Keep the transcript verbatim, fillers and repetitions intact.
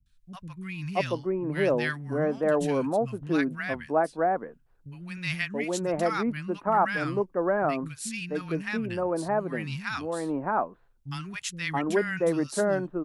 up a green hill, up a green hill where there were, where there were multitudes of black, of black rabbits. But when they had reached, when they the, had top reached the top around, and looked around, they could see, they no, could see no inhabitants nor any house, nor any house on which they returned, on which they returned to,